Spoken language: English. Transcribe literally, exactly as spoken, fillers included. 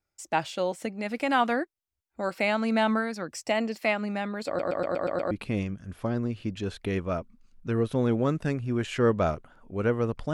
special significant other or family members or extended family members or, or, or, or, or became, and finally he just gave up. There was only one thing he was sure about. Whatever the plan